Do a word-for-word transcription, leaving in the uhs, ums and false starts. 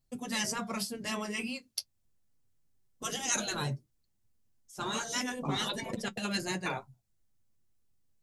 कुछ ऐसा प्रश्न दे मुझे कि कुछ भी कर ले भाई, समझ लेगा कि पांच दिन में चार का पैसा है तेरा।